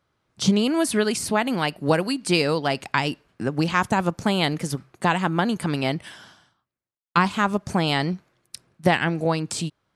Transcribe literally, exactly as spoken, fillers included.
Janine was really sweating. Like, what do we do? Like, I we have to have a plan because we've got to have money coming in. I have a plan that I'm going to